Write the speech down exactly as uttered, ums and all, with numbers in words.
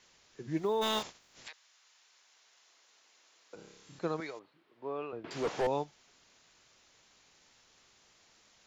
If you know economic of world and Singapore